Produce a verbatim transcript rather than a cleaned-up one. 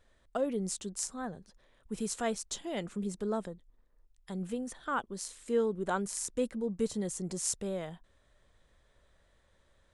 Odin stood silent, with his face turned from his beloved, and Ving's heart was filled with unspeakable bitterness and despair.